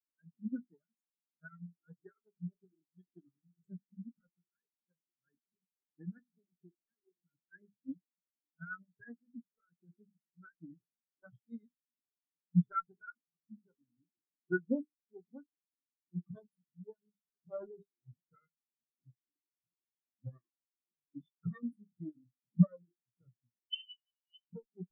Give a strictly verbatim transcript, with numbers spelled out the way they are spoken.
ein Unbefährt, ähm, die Arbeitsmutter und mitgenommen, das heißt, die Mutter hat das Beispiel. Der möchte die Sozialethik einziehen, ähm, da ist wirklich stark, das ist wirklich knackig, da steht, ich sage das auf dieser Ebene, bewusst, bewusst und konzentrieren völlig auf das. Ja. Ich konzentriere mich völlig auf das.